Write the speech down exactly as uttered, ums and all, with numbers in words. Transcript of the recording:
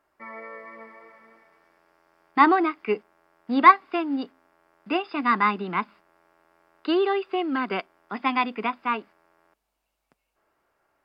まもなくにばん線に電車が参ります。黄色い線までお下がりください。